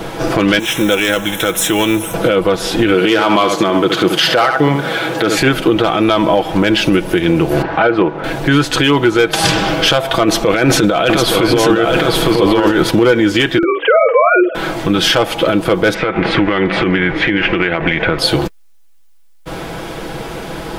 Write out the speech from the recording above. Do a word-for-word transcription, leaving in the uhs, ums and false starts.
von Menschen in der Rehabilitation, was ihre Reha-Maßnahmen betrifft, stärken. Das hilft unter anderem auch Menschen mit Behinderung. Also, dieses Trio-Gesetz schafft Transparenz in der Altersvorsorge, Altersvorsorge, es modernisiert die Sozialwelt und es schafft einen verbesserten Zugang zur medizinischen Rehabilitation.